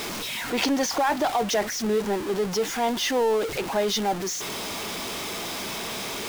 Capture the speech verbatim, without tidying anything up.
We can describe the object's movement with a differential equation of this